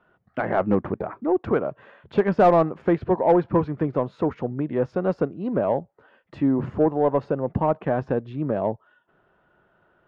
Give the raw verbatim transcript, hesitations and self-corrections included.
I have no Twitter. No Twitter. Check us out on Facebook. Always posting things on social media. Send us an email to for the love of cinema podcast at gmail